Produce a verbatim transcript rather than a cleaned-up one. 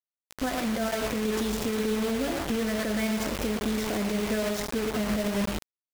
What indoor activities do you do? Do you recommend activities for the girls group and family?